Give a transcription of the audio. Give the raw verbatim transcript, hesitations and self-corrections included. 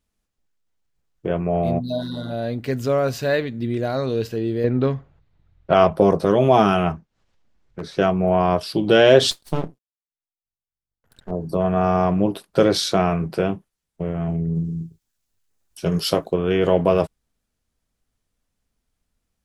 In, Abbiamo eh, in che zona sei di Milano, dove stai vivendo? la Porta Romana, che siamo a sud-est, una zona molto interessante. Ehm, c'è un sacco di roba da